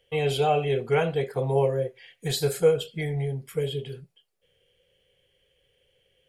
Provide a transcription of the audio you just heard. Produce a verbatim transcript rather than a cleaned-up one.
Azali of Grande Comore is the first union president.